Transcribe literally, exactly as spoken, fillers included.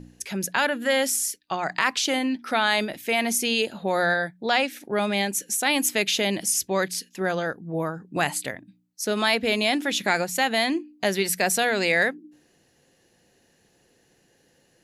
Comes out of this are action, crime, fantasy, horror, life, romance, science fiction, sports, thriller, war, western. So in my opinion, for Chicago seven, as we discussed earlier,